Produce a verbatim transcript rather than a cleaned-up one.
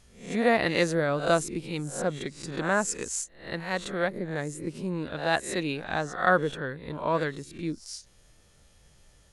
Judah and Israel thus became subject to Damascus, and had to recognize the king of that city as arbiter in all their disputes.